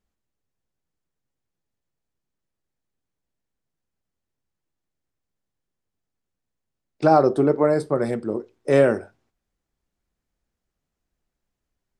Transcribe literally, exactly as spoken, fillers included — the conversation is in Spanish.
Claro, tú le pones, por ejemplo, air.